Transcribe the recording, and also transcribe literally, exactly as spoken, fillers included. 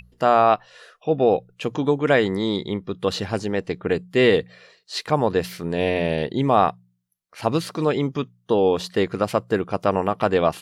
たほぼ直後ぐらいにインプットし始めてくれて、しかもですね、今、サブスクのインプットをしてくださってる方の中では